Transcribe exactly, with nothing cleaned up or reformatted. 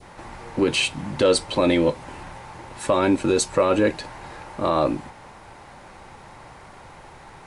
which does plenty fine for this project. Um,